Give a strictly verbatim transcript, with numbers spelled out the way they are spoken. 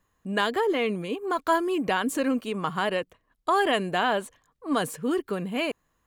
ناگالینڈ میں مقامی ڈانسروں کی مہارت اور انداز مسحور کن ہے۔